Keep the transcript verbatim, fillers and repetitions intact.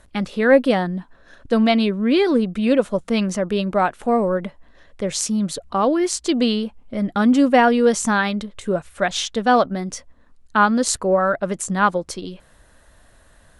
And here again, though many really beautiful things are being brought forward, there seems always to be an undue value assigned to a fresh development on the score of its novelty.